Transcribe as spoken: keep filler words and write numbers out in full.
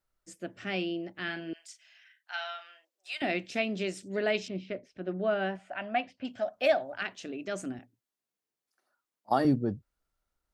the pain and, um, you know, changes relationships for the worse and makes people ill, actually, doesn't it? I would